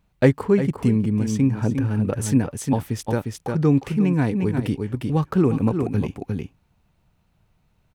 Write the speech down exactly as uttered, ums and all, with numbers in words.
ꯑꯩꯈꯣꯏꯒꯤ ꯇꯤꯝꯒꯤ ꯃꯁꯤꯡ ꯍꯟꯊꯍꯟꯕ ꯑꯁꯤꯅ ꯑꯣꯐꯤꯁꯇ ꯈꯨꯗꯣꯡꯊꯤꯅꯤꯡꯉꯥꯏ ꯑꯣꯏꯕꯒꯤ ꯋꯥꯈꯜꯂꯣꯟ ꯑꯃ ꯄꯣꯛꯍꯜꯂꯤ꯫